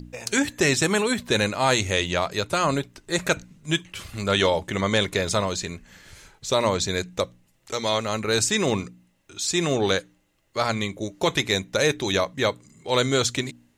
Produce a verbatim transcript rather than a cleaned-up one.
Yhteisiä, meillä on yhteinen aihe ja, ja tämä on nyt ehkä nyt, no joo, kyllä mä melkein sanoisin, sanoisin että tämä on Andre sinun, sinulle vähän niin kuin kotikenttäetu ja, ja olen myöskin